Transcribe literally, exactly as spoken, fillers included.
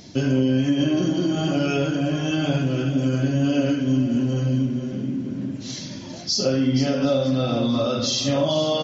سيدنا الأشياء